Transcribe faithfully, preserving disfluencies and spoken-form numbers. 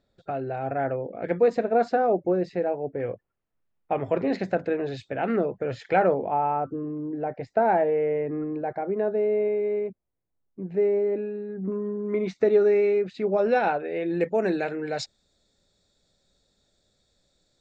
Jalda, raro. Que puede ser grasa o puede ser algo peor. A lo mejor tienes que estar tres meses esperando, pero es claro, a mm, la que está en la cabina de del Ministerio de Igualdad, eh, le ponen las, las